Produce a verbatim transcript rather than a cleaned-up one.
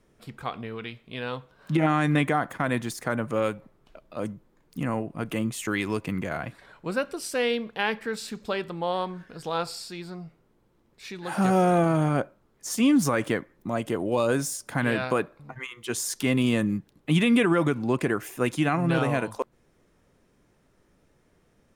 keep continuity, you know? Yeah, and they got kind of just kind of a, a you know, a gangstery looking guy. Was that the same actress who played the mom as last season? She looked different. Uh, seems like it, like it was kind of, yeah. But I mean, just skinny, and you didn't get a real good look at her. Like, you, I don't no. know, they had a close.